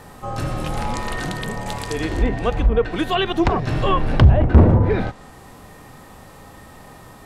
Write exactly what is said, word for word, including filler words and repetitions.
तेरी इतनी हिम्मत कि तूने पुलिस वाले पे थूका।